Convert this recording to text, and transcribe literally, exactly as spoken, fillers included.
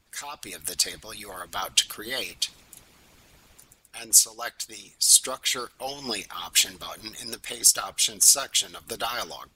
copy of the table you are about to create and select the Structure Only option button in the Paste Options section of the dialog.